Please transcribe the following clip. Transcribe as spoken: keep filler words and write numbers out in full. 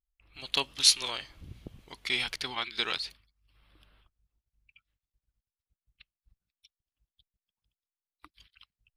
مطب صناعي. اوكي، هكتبه عندي دلوقتي.